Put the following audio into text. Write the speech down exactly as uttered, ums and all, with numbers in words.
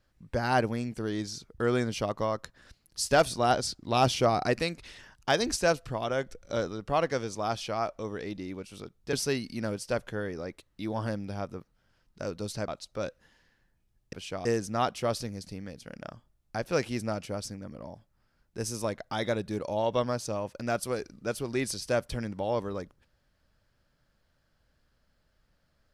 bad wing threes early in the shot clock. Steph's last last shot, I think I think Steph's product, uh, the product of his last shot over A D, which was a, obviously, you know, it's Steph Curry. Like, you want him to have the uh, those type of shots, but a shot is not trusting his teammates right now. I feel like he's not trusting them at all. This is like, I got to do it all by myself, and that's what that's what leads to Steph turning the ball over. Like,